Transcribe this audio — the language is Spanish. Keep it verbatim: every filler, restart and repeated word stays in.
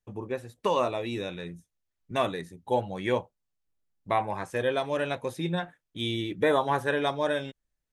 hamburguesas toda la vida, le dice. No, le dice, como yo. Vamos a hacer el amor en la cocina y ve, vamos a hacer el amor en